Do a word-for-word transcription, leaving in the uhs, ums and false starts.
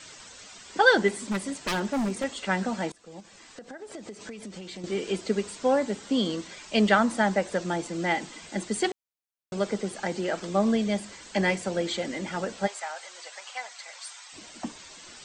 Hello, this is Missus Brown from Research Triangle High School. The purpose of this presentation is to explore the theme in John Steinbeck's Of Mice and Men, and specifically look at this idea of loneliness and isolation and how it plays out in the different characters.